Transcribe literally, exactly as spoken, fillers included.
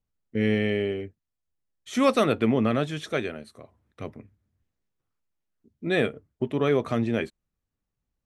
えー、シュワさんだってもうななじゅう近いじゃないですか。多分。ねえ、衰えは感じないです。